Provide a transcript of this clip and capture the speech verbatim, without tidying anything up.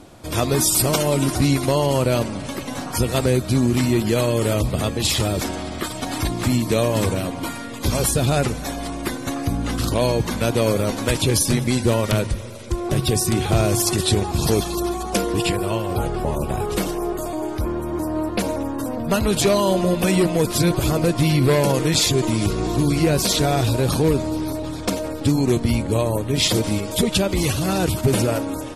همه سال بیمارم ز غم دوری یارم، همه شب بیدارم تا سحر خواب ندارم. نه کسی میداند نه کسی هست که چون خود به کنارم ماند. من و جام و می مطرب همه دیوانه شدیم، گویی از شهر خود دور و بیگانه شدیم. تو کمی حرف بزن